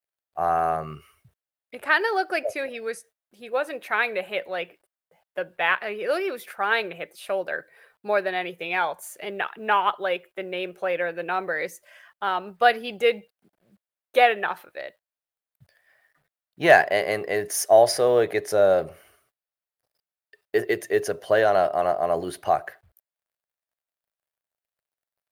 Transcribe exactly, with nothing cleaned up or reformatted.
Um, it kind of looked like too he was he wasn't trying to hit like the back. He, he was trying to hit the shoulder more than anything else, and not not like the nameplate or the numbers. Um, but he did get enough of it. Yeah, and, and it's also like it's a it, it's it's a play on a on a on a loose puck.